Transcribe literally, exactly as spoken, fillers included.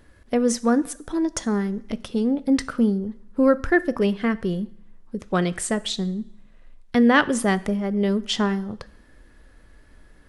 There was once upon a time a king and queen who were perfectly happy, with one exception, and that was that they had no child.